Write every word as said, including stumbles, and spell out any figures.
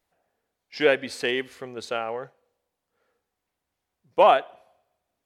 Should I be saved from this hour? But